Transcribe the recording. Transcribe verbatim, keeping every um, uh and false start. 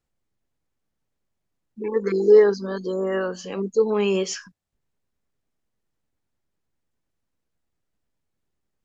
Meu Deus, meu Deus, é muito ruim isso.